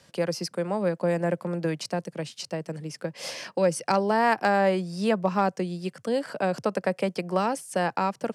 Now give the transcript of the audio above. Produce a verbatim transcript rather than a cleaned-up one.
російською мовою, якою я не рекомендую читати, краще читайте англійською. Ось, але е, є багато її книг. Хто така Кеті Глас? Це автор